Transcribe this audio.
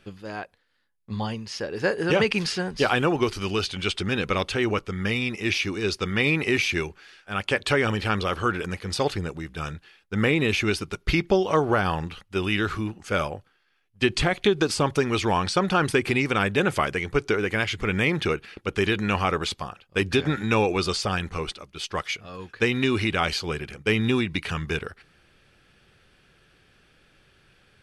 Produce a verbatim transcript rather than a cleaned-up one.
of that mindset. Is that, is that yeah. making sense? Yeah, I know we'll go through the list in just a minute, but I'll tell you what the main issue is. The main issue, and I can't tell you how many times I've heard it in the consulting that we've done, the main issue is that the people around the leader who fell detected that something was wrong. Sometimes they can even identify it. They can put their, they can actually put a name to it, but they didn't know how to respond. They okay. didn't know it was a signpost of destruction. Okay. They knew he'd isolated him. They knew he'd become bitter.